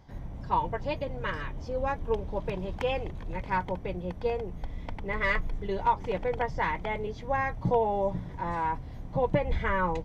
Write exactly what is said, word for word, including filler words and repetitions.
ของประเทศเดนมาร์กชื่อว่ากรุงโคเปนเฮเกนนะคะโคเปนเฮเกนนะคะหรือออกเสียงเป็นภาษาแดนิชว่าโคโคเปนเฮา